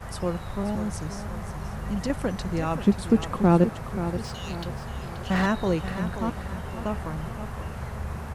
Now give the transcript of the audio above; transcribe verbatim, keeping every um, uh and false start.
sort of paralysis, indifferent to the objects which crowded, crowded, crowded, and happily concoct suffering.